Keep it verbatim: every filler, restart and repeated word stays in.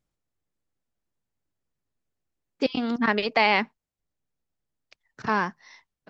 จริงค่ะพี่แต่ค่ะ